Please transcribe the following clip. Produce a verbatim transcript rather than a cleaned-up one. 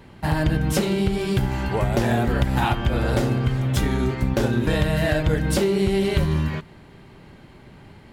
Whatever happened to the liberty?